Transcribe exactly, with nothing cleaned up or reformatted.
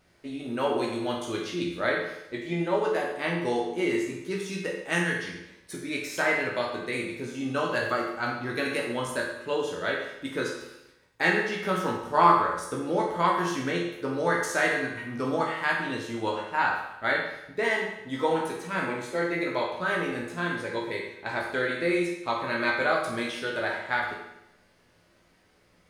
You know what you want to achieve, right? If you know what that end goal is, it gives you the energy to be excited about the day because you know that by, um, you're gonna get one step closer, right? Because energy comes from progress. The more progress you make, the more excited, the more happiness you will have, right? Then you go into time. When you start thinking about planning and time, it's like, okay, I have thirty days. How can I map it out to make sure that I have to